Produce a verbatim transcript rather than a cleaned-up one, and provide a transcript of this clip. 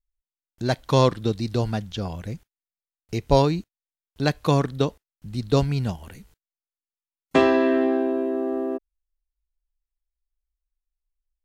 l'accordo di Do maggiore e poi l'accordo di Do minore.